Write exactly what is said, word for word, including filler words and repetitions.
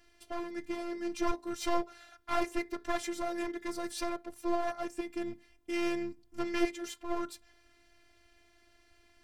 playing the game in Joker, so I think the pressure's on him because I've said it before. I think in, in the major sports,